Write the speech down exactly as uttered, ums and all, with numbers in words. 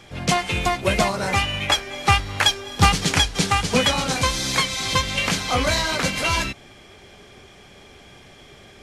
We're gonna, we're gonna, around the clock.